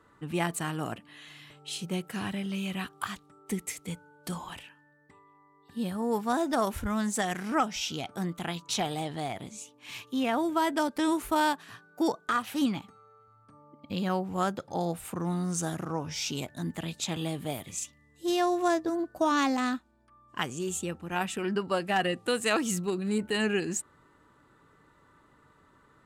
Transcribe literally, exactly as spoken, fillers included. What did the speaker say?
viața lor și de care le era atât de dor. Eu văd o frunză roșie între cele verzi. Eu văd o trufă cu afine. Eu văd o frunză roșie între cele verzi. Eu văd un koala, a zis iepurașul, după care toți au izbucnit în râs.